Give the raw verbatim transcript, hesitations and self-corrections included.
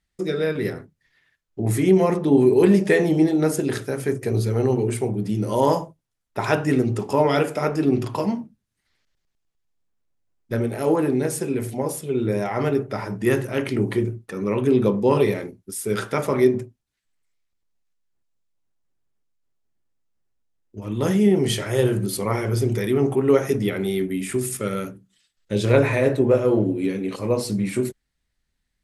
جلال يعني. وفي برضه يقول لي تاني مين الناس اللي اختفت كانوا زمان وما بقوش موجودين. اه تحدي الانتقام، عارف تحدي الانتقام؟ ده من اول الناس اللي في مصر اللي عملت تحديات اكل وكده، كان راجل جبار يعني بس اختفى جدا. والله مش عارف بصراحة، بس تقريبا كل واحد يعني بيشوف آه، اشغال حياته بقى، ويعني خلاص بيشوف